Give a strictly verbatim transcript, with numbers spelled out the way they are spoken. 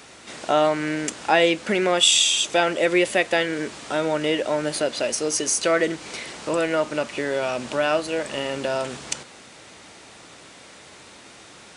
Um, I pretty much found every effect I, I wanted on this website. So let's get started. Go ahead and open up your um, browser and um,